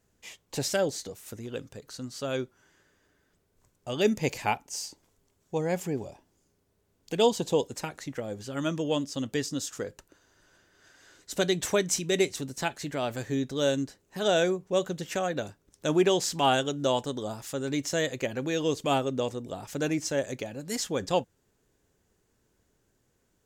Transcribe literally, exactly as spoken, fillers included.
to sell stuff for the Olympics. And so Olympic hats were everywhere. They'd also taught the taxi drivers. I remember once on a business trip spending twenty minutes with the taxi driver who'd learned, hello, welcome to China. And we'd all smile and nod and laugh, and then he'd say it again, and we'd all smile and nod and laugh, and then he'd say it again, and this went on.